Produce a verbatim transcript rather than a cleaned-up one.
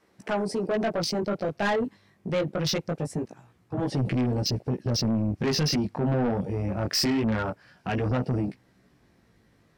Está un cincuenta por ciento total del proyecto presentado. ¿Cómo se inscriben las, las empresas y cómo eh, acceden a, a los datos de